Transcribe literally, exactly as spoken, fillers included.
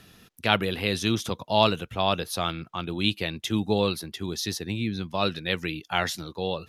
Gabriel Jesus took all of the plaudits on, on the weekend, two goals and two assists. I think he was involved in every Arsenal goal.